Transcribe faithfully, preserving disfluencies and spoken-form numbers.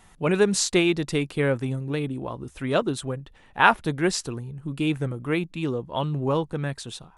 One of them stayed to take care of the young lady, while the three others went after Gristaline, who gave them a great deal of unwelcome exercise.